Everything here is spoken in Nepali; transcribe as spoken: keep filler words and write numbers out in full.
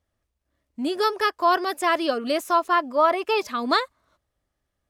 निगमका कर्मचारीहरूले सफा गरेकै ठाउँमा